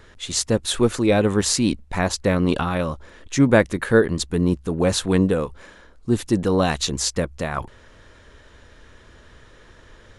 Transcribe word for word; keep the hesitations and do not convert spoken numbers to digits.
She stepped swiftly out of her seat, passed down the aisle, drew back the curtains beneath the west window, lifted the latch and stepped out.